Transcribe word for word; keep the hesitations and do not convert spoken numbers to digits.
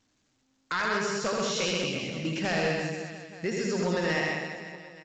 I was so shaken because this is a woman that